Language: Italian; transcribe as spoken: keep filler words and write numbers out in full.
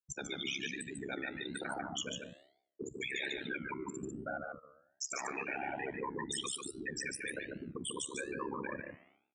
stabilisce definitivamente in Francia, costruire una cultura straordinaria con il suo sostanza estrema, con il suo potere.